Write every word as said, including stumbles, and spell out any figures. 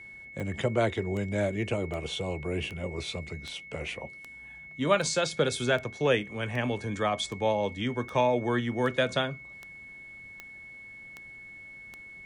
And to come back and win that, you talk about a celebration, that was something special. Yoenis Cespedes was at the plate when Hamilton drops the ball. Do you recall where you were at that time?